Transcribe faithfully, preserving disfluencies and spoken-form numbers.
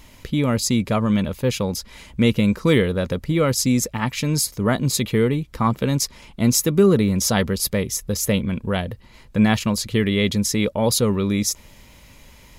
P R C government officials, making clear that the P R C's actions threaten security, confidence, and stability in cyberspace, the statement read. The National Security Agency also released